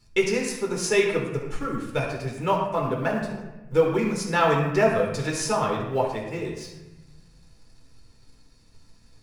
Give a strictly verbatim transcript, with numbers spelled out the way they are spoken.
It is for the sake of the proof that it is not fundamental that we must now endeavour to decide what it is.